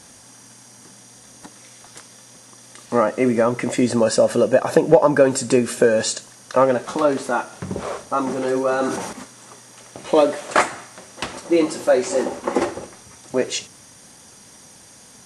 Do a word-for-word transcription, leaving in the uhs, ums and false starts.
Right, here we go. I'm confusing myself a little bit. I think what I'm going to do first, I'm going to close that. I'm going to um, plug the interface in, which